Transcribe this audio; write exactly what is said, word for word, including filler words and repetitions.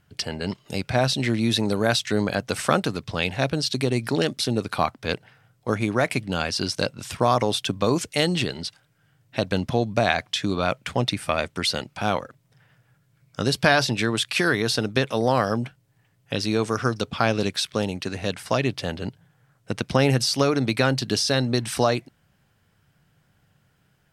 attendant, a passenger using the restroom at the front of the plane happens to get a glimpse into the cockpit where he recognizes that the throttles to both engines had been pulled back to about twenty-five percent power. Now, this passenger was curious and a bit alarmed as he overheard the pilot explaining to the head flight attendant that the plane had slowed and begun to descend mid-flight.